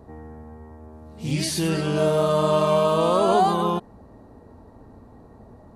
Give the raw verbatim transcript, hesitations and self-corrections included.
Islam.